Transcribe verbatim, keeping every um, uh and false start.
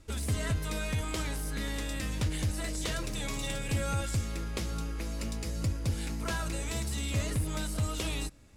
Все твои мысли, зачем ты мне врешь? Правда ведь есть смысл жизни.